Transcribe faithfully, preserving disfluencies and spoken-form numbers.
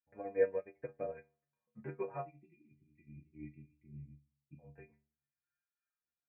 Det var mer bara viktigt för du hade någonting.